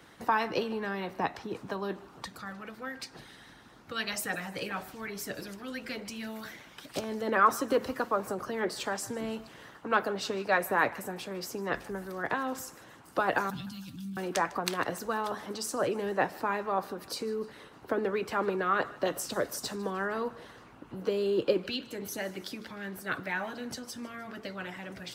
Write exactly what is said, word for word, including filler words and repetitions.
five eighty-nine if that P the load to card would have worked. But like I said, I had the eight off forty, so it was a really good deal. And then I also did pick up on some clearance Tresemme. I'm not going to show you guys that because I'm sure you've seen that from everywhere else. But um, I did get money back on that as well. And just to let you know that five off of two from the Retail Me Not that starts tomorrow, they it beeped and said the coupon's not valid until tomorrow, but they went ahead and pushed